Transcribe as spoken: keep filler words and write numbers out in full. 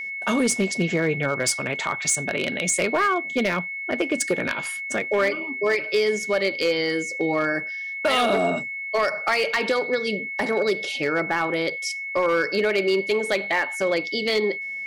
always makes me very nervous when I talk to somebody and they say, well, you know, I think it's good enough. It's like, or it, or it is what it is, or, uh, or I, I don't really, I don't really care about it, or, you know what I mean? Things like that. So like, even